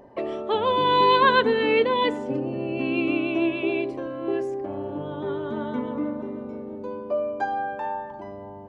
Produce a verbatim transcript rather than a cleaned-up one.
Over the sea to sky.